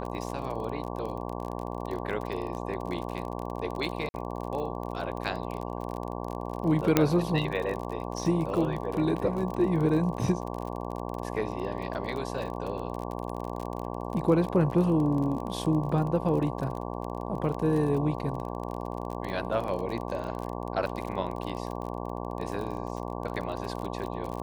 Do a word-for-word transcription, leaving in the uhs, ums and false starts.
artista favorito, yo creo que es The Weeknd. The Weeknd o Arcángel. Uy, pero esos son diferentes. Sí, completamente diferente. diferentes. Es que sí, a mí, a mí me gusta de todo. ¿Y cuál es, por ejemplo, su, su banda favorita? Aparte de The Weeknd. Mi banda favorita, Arctic Monkeys. Eso es lo que más escucho yo.